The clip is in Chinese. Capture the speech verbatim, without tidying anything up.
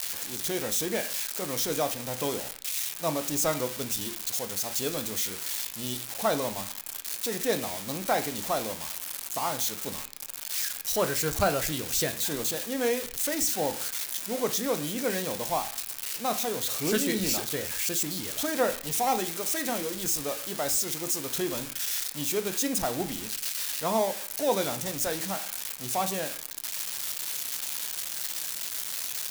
Twitter 随便各种社交平台都有。那么第三个问题或者它结论就是：你快乐吗？这个电脑能带给你快乐吗？答案是不能。或者是快乐是有限的。是有限，因为 Facebook 如果只有你一个人有的话，那它有何意义呢？对，失去意义了。Twitter 你发了一个非常有意思的一百四十个字的推文，你觉得精彩无比，然后过了两天你再一看，你发现